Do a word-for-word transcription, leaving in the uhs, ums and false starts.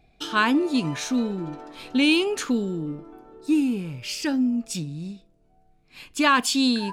寒饮书，临楚夜生急。佳期